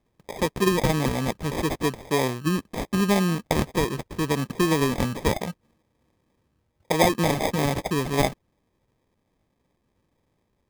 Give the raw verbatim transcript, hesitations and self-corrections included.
quickly and, and it persisted for weeks, even after it was proven clearly unfair. A white nationalist who was left